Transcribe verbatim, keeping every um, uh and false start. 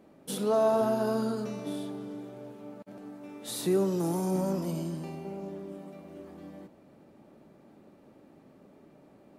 Seu nome